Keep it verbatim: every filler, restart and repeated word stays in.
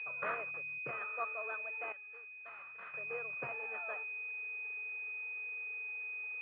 Aggressive, can't fuck around with that. Sit back, it's a little silent, it's like